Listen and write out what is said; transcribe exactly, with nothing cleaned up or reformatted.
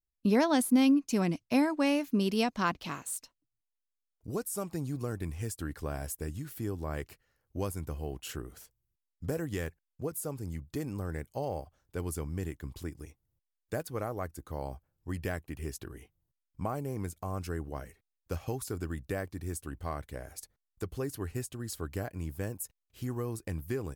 You're listening to an Airwave Media Podcast. What's something you learned in history class that you feel like wasn't the whole truth? Better yet, what's something you didn't learn at all that was omitted completely? That's what I like to call redacted history. My name is Andre White, the host of the Redacted History Podcast, the place where history's forgotten events, heroes, and villains